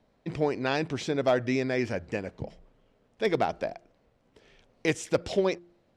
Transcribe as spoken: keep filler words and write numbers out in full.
nine point nine percent of our D N A is identical. Think about that. It's the point